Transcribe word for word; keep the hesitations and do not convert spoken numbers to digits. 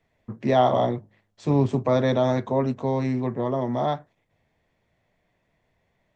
golpeaban, su, su padre era alcohólico y golpeaba a la mamá.